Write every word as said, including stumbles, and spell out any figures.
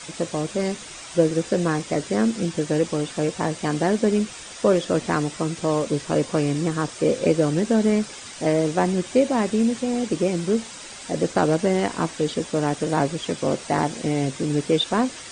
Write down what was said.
ارتباط زاگرس مرکزی هم انتظار بارش‌های پراکنده رو داریم. بارش‌ها کماکان تا روزهای پایانی هفته ادامه داره و نکته بعدی اینه که دیگه امروز به سبب افزایش سرعت وزش باد در جنوب کشور